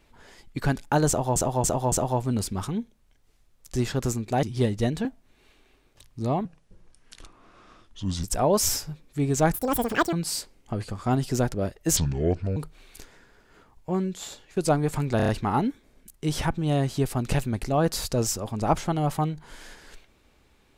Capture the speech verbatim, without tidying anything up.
Ihr könnt alles auch auf, auch auf, auch auf, auch auf Windows machen. Die Schritte sind gleich hier ident. So. So sieht's aus. Wie gesagt, iTunes habe ich auch gar nicht gesagt, aber ist in Ordnung. Und ich würde sagen, wir fangen gleich mal an. Ich habe mir hier von Kevin MacLeod, das ist auch unser Abspann davon,